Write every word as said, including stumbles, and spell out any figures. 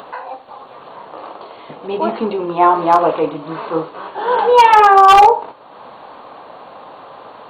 Maybe what? You can do meow meow like I did before. Meow!